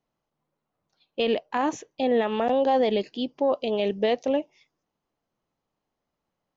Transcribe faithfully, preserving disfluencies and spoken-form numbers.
El as en la manga del equipo en el Battle